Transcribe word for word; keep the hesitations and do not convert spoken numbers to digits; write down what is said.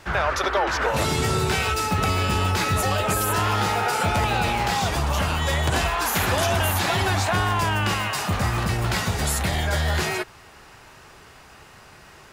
Now to the goal scorer.